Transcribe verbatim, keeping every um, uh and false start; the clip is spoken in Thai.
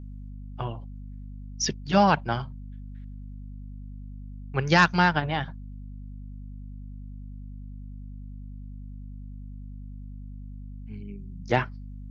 โอ้สุดยอดเนาะมันยากมากอะเนี่ยอืมยาก